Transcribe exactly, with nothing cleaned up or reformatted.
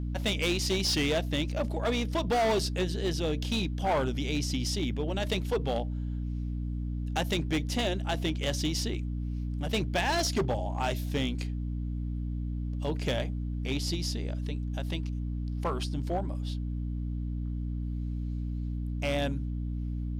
I think A C C, I think, of course, I mean, football is, is, is a key part of the A C C, but when I think football, I think Big Ten, I think S E C. I think basketball, I think, okay, A C C, I think, I think first and foremost. And